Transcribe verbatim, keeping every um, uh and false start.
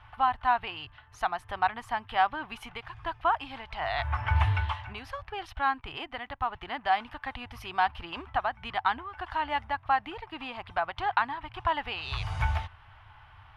වාර්තා වේ. සමස්ත මරණ සංඛ්‍යාව විසි දෙකක් දක්වා ඉහළට. නිව් සවුත් වේල්ස් ප්‍රාන්තයේ දැනට පවතින දෛනික කටයුතු සීමා කිරීම තවත් දින අනූවක කාලයක් දක්වා දීර්ඝ විය හැකි බවට අනාවැකි පළ වේ.